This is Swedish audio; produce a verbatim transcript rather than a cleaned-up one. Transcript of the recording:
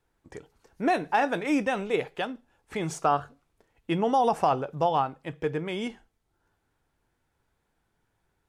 till. Men även i den leken finns där i normala fall bara en epidemi